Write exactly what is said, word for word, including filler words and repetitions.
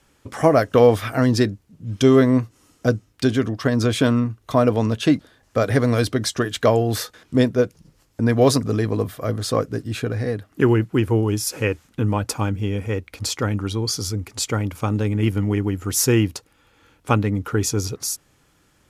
product of R N Z doing a digital transition kind of on the cheap, but having those big stretch goals meant that and there wasn't the level of oversight that you should have had. Yeah, we, we've always had, in my time here, had constrained resources and constrained funding, and even where we've received funding increases, it's